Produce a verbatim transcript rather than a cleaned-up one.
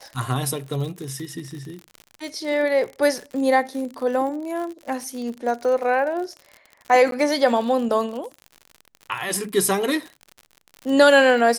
Ajá, exactamente, sí, sí, sí, sí. Qué chévere. Pues mira, aquí en Colombia, así platos raros, hay algo que se llama mondongo. Ah, ¿es el que sangre? No, no, no, no, es